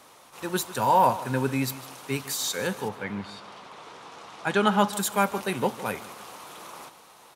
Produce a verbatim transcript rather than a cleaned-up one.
It was dark, and there were these big circle things. I don't know how to describe what they looked like.